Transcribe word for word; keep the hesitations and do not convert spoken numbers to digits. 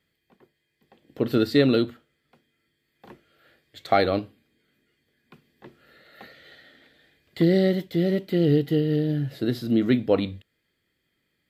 put it to the same loop, just tie it on. So this is my rig body.